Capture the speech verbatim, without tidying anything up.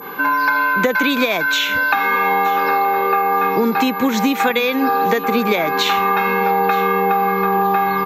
de trilleig. Un tipus diferent de trilleig.